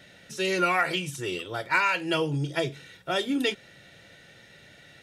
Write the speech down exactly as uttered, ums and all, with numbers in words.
said or he said. Like, I know me. Hey, uh, you niggas